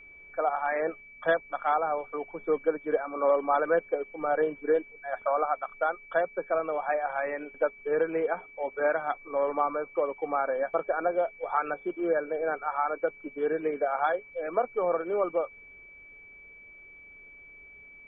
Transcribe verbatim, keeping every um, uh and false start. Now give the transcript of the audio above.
kala ahaayeen qayb dhaqaalaha wuxuu ku soo gali jiray ama nolol maalmeedka ay ku maareyn jireen in ay xoolaha dhaqtaan qaybta kalena waxay ahaayeen dad beeraley ah oo beeraha nolol maalmeedkooda ku maareeya marka anaga waxaan nasiib u yeelnay inaan ahaano dadkii beeraleyda ahay markii hore nin walba